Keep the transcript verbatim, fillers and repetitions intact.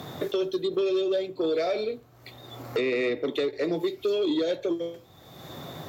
todo este tipo de deudas incobrables, eh, porque hemos visto, y ya esto lo